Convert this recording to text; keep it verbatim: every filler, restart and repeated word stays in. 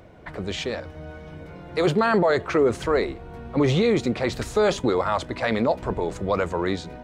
back of the ship. It was manned by a crew of three and was used in case the first wheelhouse became inoperable for whatever reason.